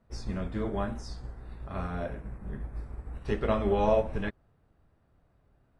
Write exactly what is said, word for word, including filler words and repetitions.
You know, do it once, uh, tape it on the wall. The next